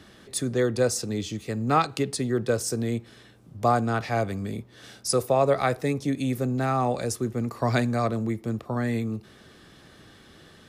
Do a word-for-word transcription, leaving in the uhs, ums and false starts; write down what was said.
to their destinies. You cannot get to your destiny by not having me. So, Father, I thank you even now as we've been crying out and we've been praying